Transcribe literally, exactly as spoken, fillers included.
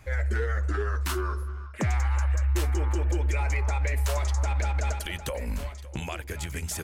O grave tá bem forte, tá bem. Triton, marca de vencedor.